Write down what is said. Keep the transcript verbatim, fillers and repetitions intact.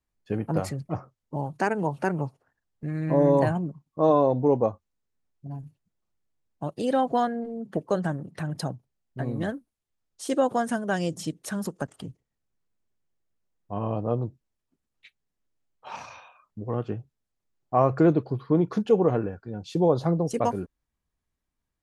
재밌다. 아무튼 어 다른 거 다른 거. 음 내가 어, 한번 어, 물어봐. 어, 어, 일억 원 복권 당, 당첨 음. 아니면 십억 원 상당의 집 상속받기. 아, 나는, 하, 뭘 하지? 아, 그래도 그 돈이 큰 쪽으로 할래. 그냥 십억 원 상동 십억? 받을래.